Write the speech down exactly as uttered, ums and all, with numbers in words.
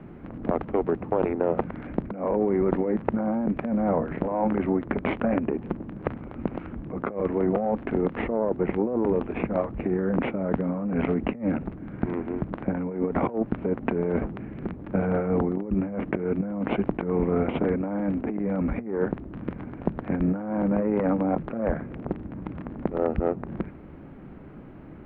October twenty-ninth. No, we would wait nine, ten hours, as long as we could stand it, because we want to absorb as little of the shock here in Saigon as we can. Mm-hmm. And we would hope that uh, uh, we wouldn't have to announce it till, uh, say, nine p m here and nine a m out there. Uh-huh.